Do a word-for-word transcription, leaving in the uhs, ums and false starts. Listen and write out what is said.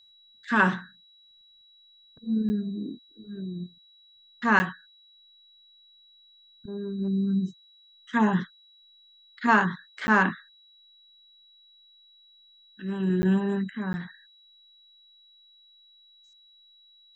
ค่ะอืมอืมค่ะอืมค่ะค่ะค่ะอืมค่ะ